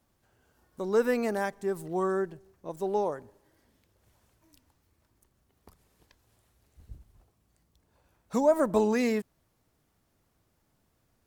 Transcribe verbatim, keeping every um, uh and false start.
The living and active word of the Lord. Whoever believes